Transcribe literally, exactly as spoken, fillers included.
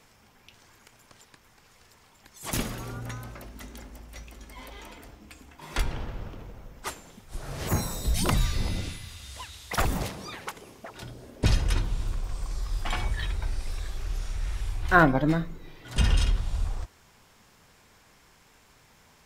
Ah, warte mal.